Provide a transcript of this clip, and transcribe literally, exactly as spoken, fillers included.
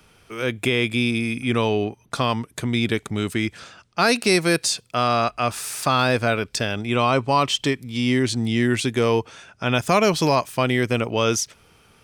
a gaggy, you know, com- comedic movie. I gave it uh, a five out of ten. You know, I watched it years and years ago, and I thought it was a lot funnier than it was.